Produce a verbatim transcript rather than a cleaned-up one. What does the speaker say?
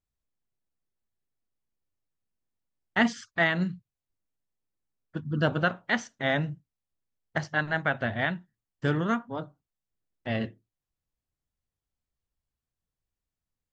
S N, bentar-bentar, S N, SNMPTN, jalur rapot. Eh,